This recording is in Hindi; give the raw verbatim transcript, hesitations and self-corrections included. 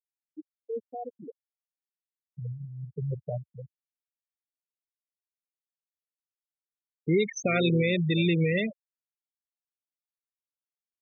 एक साल में दिल्ली में